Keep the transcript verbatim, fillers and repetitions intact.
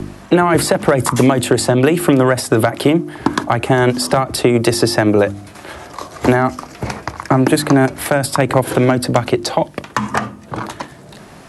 Now I've separated the motor assembly from the rest of the vacuum, I can start to disassemble it. Now, I'm just going to first take off the motor bucket top.